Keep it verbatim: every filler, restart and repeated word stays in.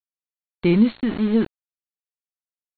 Gensidighed.